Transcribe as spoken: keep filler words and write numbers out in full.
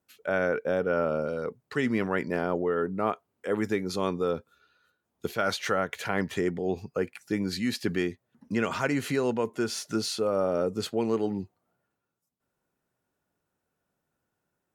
at at a premium right now, where not everything is on the the fast track timetable like things used to be. You know, how do you feel about this this uh, this one little